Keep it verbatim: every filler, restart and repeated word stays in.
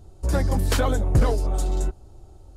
Think I'm selling dope.